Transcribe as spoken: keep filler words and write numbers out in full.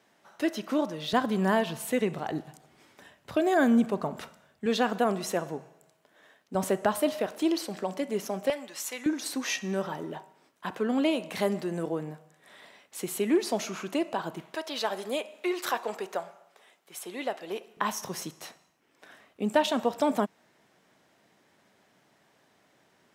Petit cours de jardinage cérébral. Prenez un hippocampe, le jardin du cerveau. Dans cette parcelle fertile sont plantées des centaines de cellules souches neurales. Appelons-les graines de neurones. Ces cellules sont chouchoutées par des petits jardiniers ultra compétents, des cellules appelées astrocytes. Une tâche importante